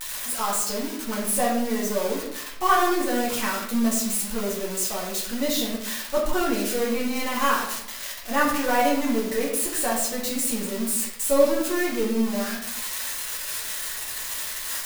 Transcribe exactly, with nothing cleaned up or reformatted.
Austin, when seven years old, bought on his own account, and must be supposed with his father's permission, a pony for a guinea and a half, and after riding him with great success for two seasons, sold him for a guinea more.